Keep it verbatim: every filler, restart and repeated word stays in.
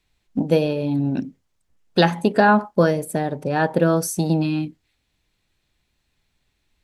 De mm, plástica puede ser teatro, cine.